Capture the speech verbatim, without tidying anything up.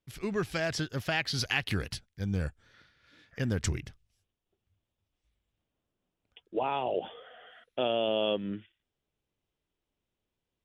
Uber facts, facts is accurate in their in their tweet. Wow. Um,